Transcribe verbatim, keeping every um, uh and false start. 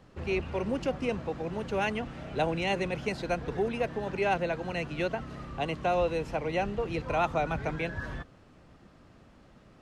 Que por mucho tiempo, por muchos años, las unidades de emergencia, tanto públicas como privadas de la comuna de Quillota, han estado desarrollando, y el trabajo además también